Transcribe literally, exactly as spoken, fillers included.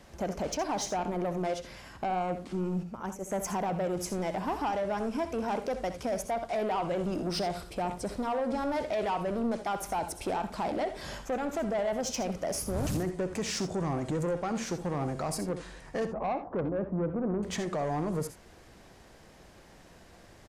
Թե չէ հաշվի առնելով մեր այս ասած հարաբերությունները, հա, հարևանի հետ իհարկե պետք է այստեղ էլ ավելի ուժեղ P R տեխնոլոգիաներ, էլ ավելի մտածված P R քայլեր, որոնց որ դեռևս չենք տեսնում։ Մենք պետք է շուխուր անենք, Եվրոպայում շուխուր անենք, ասենք որ այդ ակտը, այս երկրը մենք չենք կարողանում